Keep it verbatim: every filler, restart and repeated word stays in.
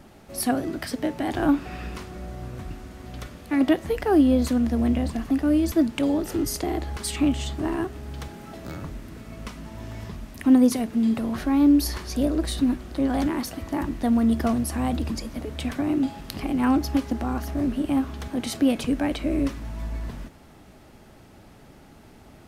so it looks a bit better. I don't think I'll use one of the windows. I think I'll use the doors instead. Let's change to that. One of these open door frames. See, it looks really nice like that. Then when you go inside, you can see the picture frame. Okay, now let's make the bathroom here. It'll just be a two by two.